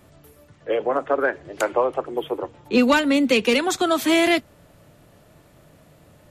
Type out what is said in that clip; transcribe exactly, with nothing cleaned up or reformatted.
Eh, buenas tardes, encantado de estar con vosotros. Igualmente, queremos conocer